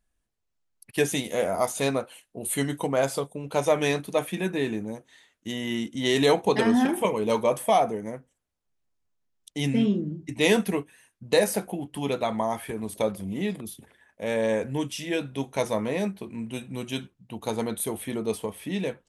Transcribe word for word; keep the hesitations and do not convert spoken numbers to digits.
Que assim, é, a cena, o filme começa com o casamento da filha dele, né? E, e ele é o poderoso Aham, chefão, ele é o Godfather, né? E, sim. e dentro dessa cultura da máfia nos Estados Unidos, é, no dia do casamento, no, no dia do casamento do seu filho ou da sua filha,